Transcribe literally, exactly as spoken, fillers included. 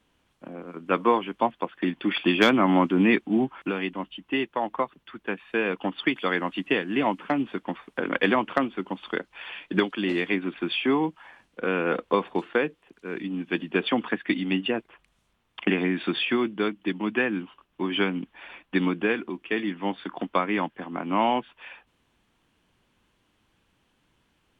Euh, d'abord, je pense parce qu'ils touchent les jeunes à un moment donné où leur identité n'est pas encore tout à fait construite. Leur identité, elle est en train de se construire. Elle est en train de se construire. Et donc, les réseaux sociaux euh, offrent au fait euh, une validation presque immédiate. Les réseaux sociaux donnent des modèles aux jeunes, des modèles auxquels ils vont se comparer en permanence.